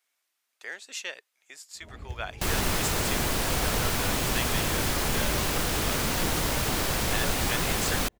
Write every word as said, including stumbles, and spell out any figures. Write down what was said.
Darren's the shit. He's a super cool guy. He doesn't listen to the thing that you have to, and, and in certain